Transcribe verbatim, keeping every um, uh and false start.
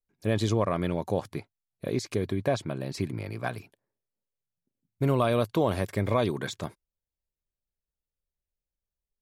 Lensi suoraan minua kohti ja iskeytyi täsmälleen silmieni väliin. Minulla ei ole tuon hetken rajuudesta